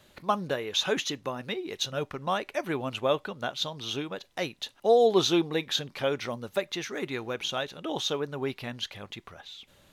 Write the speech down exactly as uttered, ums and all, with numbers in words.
Monday is hosted by me. It's an open mic. Everyone's welcome. That's on Zoom at eight. All the Zoom links and codes are on the Vectis Radio website and also in the weekend's County Press.